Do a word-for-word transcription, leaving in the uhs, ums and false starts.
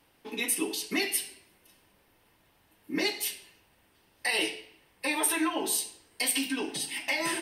Geht's los. Mit? Mit? Ey, ey, was denn los? Es geht los. L